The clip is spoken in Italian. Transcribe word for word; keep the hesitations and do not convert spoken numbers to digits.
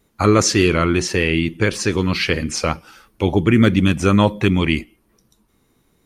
Alla sera, alle sei, perse conoscenza, poco prima di mezzanotte morì.